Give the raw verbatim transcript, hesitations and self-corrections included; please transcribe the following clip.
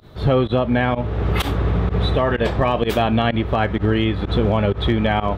This hose up now. Started at probably about ninety-five degrees. It's at one oh two now.